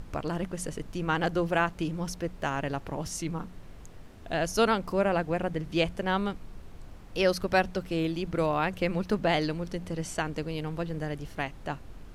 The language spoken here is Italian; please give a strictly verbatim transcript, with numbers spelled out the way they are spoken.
parlare questa settimana, dovrà Timo aspettare la prossima. Eh, sono ancora alla guerra del Vietnam e ho scoperto che il libro anche è molto bello, molto interessante, quindi non voglio andare di fretta.